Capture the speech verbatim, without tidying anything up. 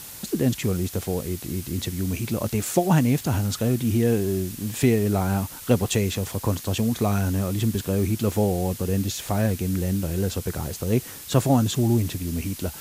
danske journalister får et, et interview med Hitler, og det får han efter, han har skrevet de her øh, ferielejre-reportager fra koncentrationslejrene, og ligesom beskrevet Hitler foråret, hvordan det fejrer igennem landet, og alle er så begejstrede, ikke? Så får han et solo-interview med Hitler,